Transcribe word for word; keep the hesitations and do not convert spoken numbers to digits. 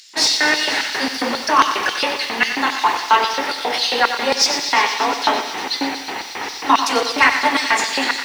ใช่คือคือเมื่อก่อนเป็นก็เครียดทั้งนั้นแต่พอตอนนี้ก็คือโอเคเราเครียดเช่นแล้วหมอถือว่าเป็นงานเพื่อนนะคะใช่ไหมคะ